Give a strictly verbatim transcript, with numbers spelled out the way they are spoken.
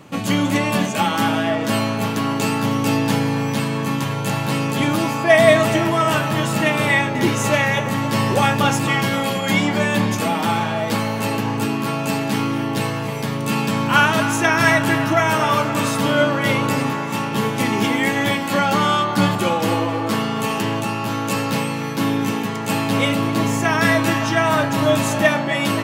to his eyes. You fail to understand, he said, why must you even try? Outside the crowd was stirring, you could hear it from the door. Inside the judge was stepping